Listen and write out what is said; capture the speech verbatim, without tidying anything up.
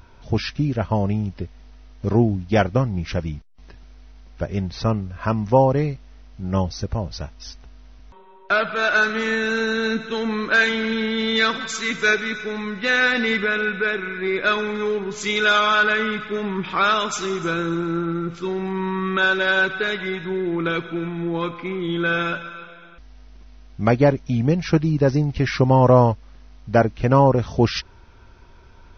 خشکی رهانید روی گردان می شوید و انسان همواره ناسپاس است. افأمنتم ان يخسف بكم جانب البر او يرسل عليكم حاصبا ثم لا تجدوا لكم وكيلا. مگر ایمن شدید از این که شما را در کنار خوش